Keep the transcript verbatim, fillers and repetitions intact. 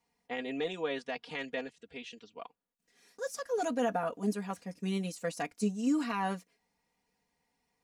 And in many ways, that can benefit the patient as well. Let's talk a little bit about Windsor Healthcare Communities for a sec. Do you have